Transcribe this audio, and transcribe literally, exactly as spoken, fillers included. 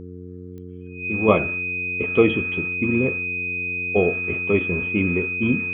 Igual, estoy susceptible o estoy sensible y